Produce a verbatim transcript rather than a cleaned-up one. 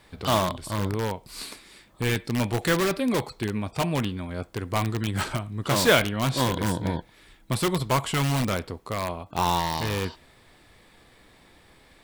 と思うんですけど、えっとまあボキャブラ天国っていうまあタモリのやってる番組が昔ありましてですね、うんうんうん、まあそれこそ爆笑問題とか、あえー